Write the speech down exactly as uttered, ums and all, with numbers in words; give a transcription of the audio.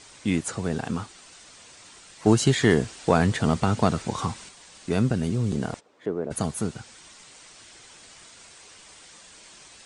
预测未来吗？伏羲氏完成了八卦的符号，原本的用意呢是为了造字的。